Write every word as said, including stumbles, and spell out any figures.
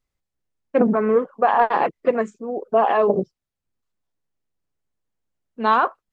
كانوا بيعملوا بقى اكل مسلوق بقى و... نعم.